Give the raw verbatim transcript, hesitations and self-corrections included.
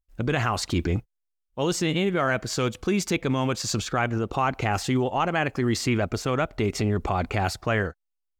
A bit of housekeeping. While listening to any of our episodes, please take a moment to subscribe to the podcast so you will automatically receive episode updates in your podcast player.